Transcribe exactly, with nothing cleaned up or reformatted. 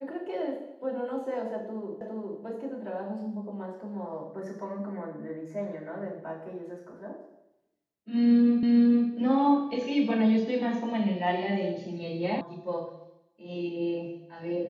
Yo creo que, des- bueno, no sé, o sea, tú, tú, pues que tu trabajo es un poco más como, pues supongo como de diseño, ¿no? De empaque y esas cosas. Mm, no, es que, bueno, yo estoy más como en el área de ingeniería, tipo, eh, a ver,